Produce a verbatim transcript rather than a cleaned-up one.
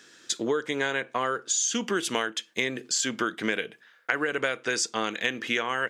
working on it are super smart and super committed. I read about this on N P R,